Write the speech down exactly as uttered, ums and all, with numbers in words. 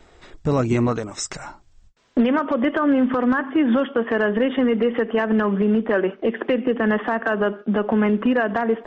Пелагија Младеновска. Нема подетални информации зошто се разрешени десет јавни обвинители. Експертите не сакаат да, да коментираат дали